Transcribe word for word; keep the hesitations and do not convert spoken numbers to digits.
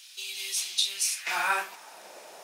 It isn't just hot.